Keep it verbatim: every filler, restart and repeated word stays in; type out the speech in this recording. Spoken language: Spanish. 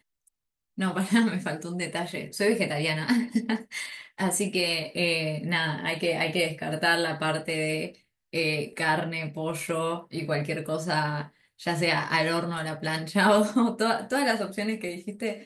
No, para me faltó un detalle. Soy vegetariana. Así que eh, nada, hay que, hay que descartar la parte de eh, carne, pollo y cualquier cosa, ya sea al horno, a la plancha o toda- todas las opciones que dijiste.